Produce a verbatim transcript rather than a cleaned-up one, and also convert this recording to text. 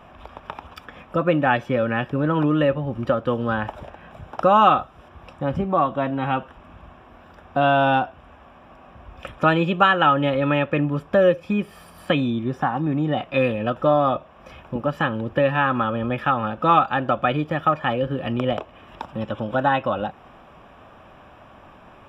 ก็เป็นดาเชลนะคือไม่ต้องลุ้นเลยเพราะผมเจาะจงมาก็อย่างที่บอกกันนะครับเอ่อตอนนี้ที่บ้านเราเนี่ยยังมาเป็นบูสเตอร์ที่สี่หรือสามอยู่นี่แหละเออแล้วก็ผมก็สั่งบูสเตอร์ห้ามายังไม่เข้าฮะก็อันต่อไปที่จะเข้าไทยก็คืออันนี้แหละแต่ผมก็ได้ก่อนละ